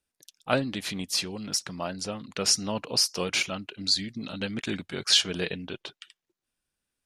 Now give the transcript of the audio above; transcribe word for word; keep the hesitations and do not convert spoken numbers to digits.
Allen Definitionen ist gemeinsam, dass Nordostdeutschland im Süden an der Mittelgebirgsschwelle endet.